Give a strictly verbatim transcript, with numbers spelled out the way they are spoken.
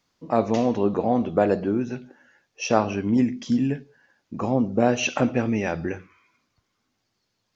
À vendre grande baladeuse, charge mille kils, grande bâche imperméable.